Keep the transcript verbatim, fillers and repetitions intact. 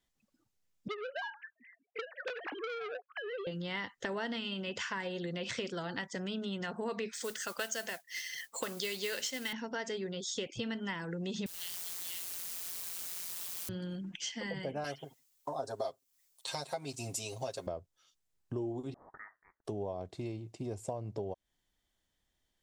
อย่างเงี้ยแต่ว่าในในไทยหรือในเขตร้อนอาจจะไม่มีเนาะเพราะว่า Bigfoot เขาก็จะแบบขนเยอะๆใช่ไหมเขาก็จะอยู่ในเขตที่มันหนาวหรือมีหิมะอืมใช่ไปได้เขาอาจจะแบบถ้าถ้ามีจริงๆเขาอาจจะแบบรู้ตัวที่ที่จะซ่อนตัว